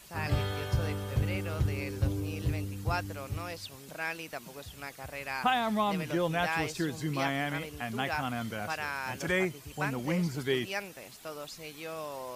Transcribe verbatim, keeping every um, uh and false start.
Hasta el dieciocho de febrero del dos mil veinticuatro. No es un rally, tampoco es una carrera Hi, I'm Ron McGill, naturalist here at Zoo Miami and Nikon ambassador. And today, when the wings of age... Todos ellos